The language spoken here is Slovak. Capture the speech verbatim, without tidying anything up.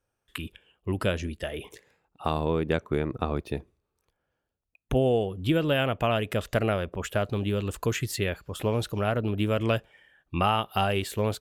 Lukáš, vítaj. Ahoj, ďakujem, ahojte. Po divadle Jána Palárika v Trnave, po štátnom divadle v Košiciach, po Slovenskom národnom divadle má aj Slovenská